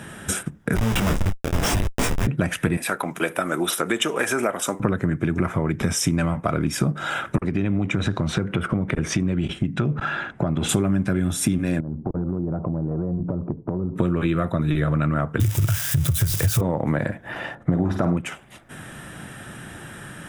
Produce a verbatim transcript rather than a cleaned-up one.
es mucho más la experiencia completa, me gusta. De hecho, esa es la razón por la que mi película favorita es Cinema Paradiso, porque tiene mucho ese concepto. Es como que el cine viejito, cuando solamente había un cine en el pueblo y era como el evento al que todo el pueblo iba cuando llegaba una nueva película. Entonces eso me, me gusta mucho.